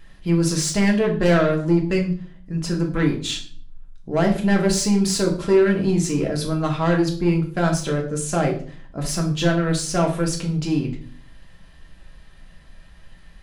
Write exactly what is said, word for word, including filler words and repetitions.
He was a standard-bearer leaping into the breach. Life never seems so clear and easy as when the heart is beating faster at the sight of some generous, self-risking deed.